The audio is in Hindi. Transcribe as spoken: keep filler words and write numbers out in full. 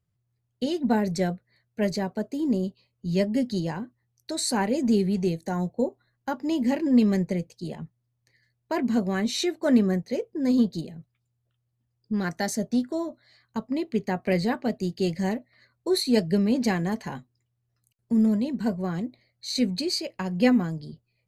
एक बार जब प्रजापति ने यज्ञ किया तो सारे देवी देवताओं को अपने घर निमंत्रित किया, पर भगवान शिव को निमंत्रित नहीं किया। माता सती को अपने पिता प्रजापति के घर उस यज्ञ में जाना था। उन्होंने भगवान शिवजी से आज्ञा मांगी